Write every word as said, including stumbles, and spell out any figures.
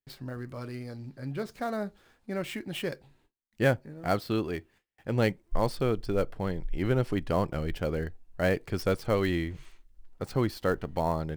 from everybody and, and just kind of, you know, shooting the shit. Yeah, you know? Absolutely. And like also to that point, even if we don't know each other, right? Because that's how we, that's how we start to bond and